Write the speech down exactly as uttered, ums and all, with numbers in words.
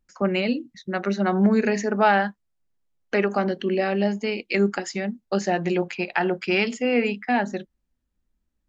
con él, es una persona muy reservada, pero cuando tú le hablas de educación, o sea, de lo que a lo que él se dedica a hacer